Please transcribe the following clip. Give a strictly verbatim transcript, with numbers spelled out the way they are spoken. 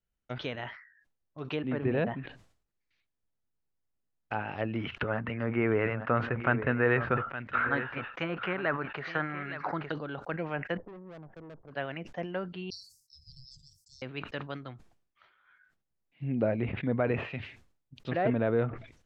quiera o que él Literal. permita. Ah, listo, la tengo que ver entonces para entender eso. No, que tiene que verla porque son, junto con los cuatro fantásticos, van a ser los protagonistas Loki y Víctor Von Doom. Dale, me parece. Entonces me la veo.